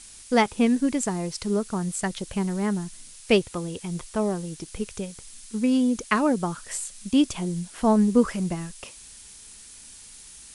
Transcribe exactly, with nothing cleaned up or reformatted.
Let him who desires to look on such a panorama, faithfully and thoroughly depicted, read Auerbach's Die Thelm von Buchenberg.